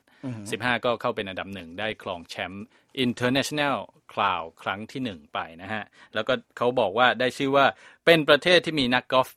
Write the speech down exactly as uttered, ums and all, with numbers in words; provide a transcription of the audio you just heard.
สิบห้าก็เข้าเป็นอันดับหนึ่งได้ครองแชมป์ International Cloud ครั้งที่หนึ่งไปนะฮะแล้วก็เขาบอกว่าได้ชื่อว่าเป็นประเทศที่มีนักกอล์ฟ